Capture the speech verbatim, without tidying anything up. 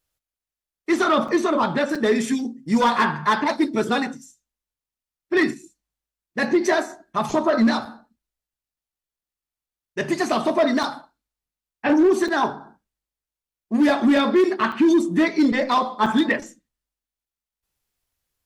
Instead of instead of addressing the issue, you are ad attacking personalities. Please, the teachers have suffered enough. The teachers have suffered enough. And who say now? We are we are being accused day in, day out as leaders.